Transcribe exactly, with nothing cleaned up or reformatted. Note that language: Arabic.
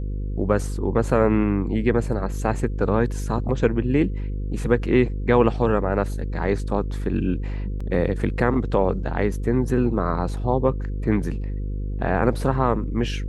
وبس. ومثلا يجي مثلا على الساعة ستة لغاية الساعة اتناشر بالليل، يسيبك ايه جولة حرة مع نفسك. عايز تقعد في ال آه، في الكامب تقعد، عايز تنزل مع أصحابك تنزل. آه، أنا بصراحة مش